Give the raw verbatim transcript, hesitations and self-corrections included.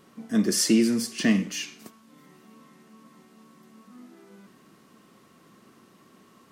and the seasons change.